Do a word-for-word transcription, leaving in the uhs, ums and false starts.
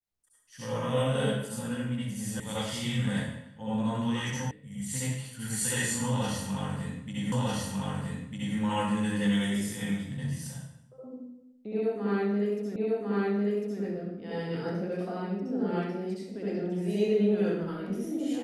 Şu aralarda sanırım bir dizi Başşehir mi? Ondan dolayı çok yüksek turist sayısına ulaştı Mardin. Bir gün ulaştı Mardin. Bir gün Mardin'de denemek isterim gitmediysen. Yok Mardin'e gitmedim. Yok Mardin'e gitmedim. Yani Antep'e falan gittim de Mardin'e hiç gitmedim. Diziyi de bilmiyorum hangisi.